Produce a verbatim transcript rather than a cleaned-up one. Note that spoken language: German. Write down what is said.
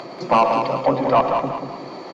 behauptet er. Und die Daten.